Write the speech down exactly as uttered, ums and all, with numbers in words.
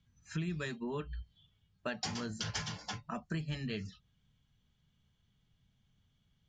flee by boat, but was apprehended.